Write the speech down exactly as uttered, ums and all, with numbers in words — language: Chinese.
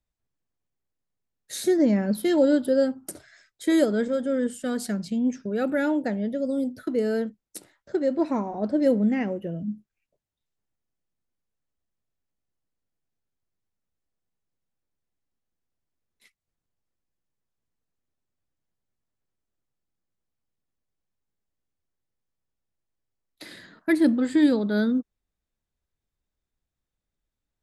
是的呀，所以我就觉得，其实有的时候就是需要想清楚，要不然我感觉这个东西特别特别不好，特别无奈，我觉得。而且不是有的